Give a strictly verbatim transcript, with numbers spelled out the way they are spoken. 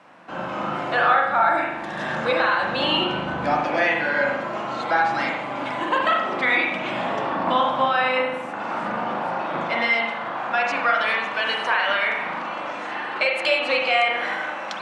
In our car, we have me. Got the way, girl. She's fast lane. Drake, both boys, and then my two brothers, Ben and Tyler. It's games weekend.